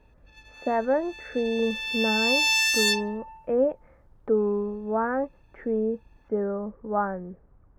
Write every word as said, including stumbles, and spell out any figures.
seven three nine two eight two one three zero one.